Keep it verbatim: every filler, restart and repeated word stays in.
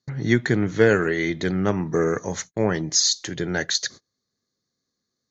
You can vary the number of points to the next